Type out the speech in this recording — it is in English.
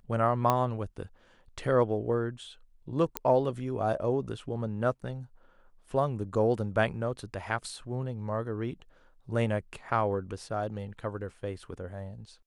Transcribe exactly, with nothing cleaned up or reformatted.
when Armand, with the terrible words, "Look, all of you, I owe this woman nothing," flung the gold and banknotes at the half-swooning Marguerite, Lena cowered beside me and covered her face with her hands.